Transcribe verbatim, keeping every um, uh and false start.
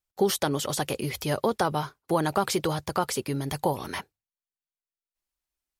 Kustannusosakeyhtiö Otava vuonna kaksituhattakaksikymmentäkolme.